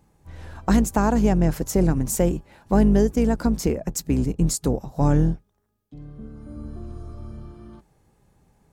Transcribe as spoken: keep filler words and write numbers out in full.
Og han starter her med at fortælle om en sag, hvor en meddeler kom til at spille en stor rolle.